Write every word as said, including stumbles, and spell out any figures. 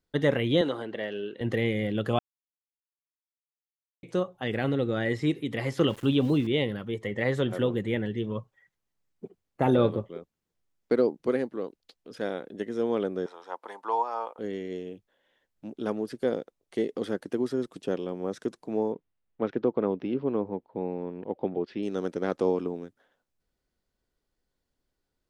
mete rellenos entre, el, entre lo que va directo al grano lo que va a decir, y tras eso lo fluye muy bien en la pista, y tras eso el claro. flow que tiene el tipo. Está loco. Claro, claro. Pero, por ejemplo, o sea, ya que estamos hablando de eso, o sea, por ejemplo, eh, la música, que, o sea, ¿qué te gusta escucharla? Más que como, más que todo con audífonos o con, o con bocina, ¿me entiendes? A todo volumen.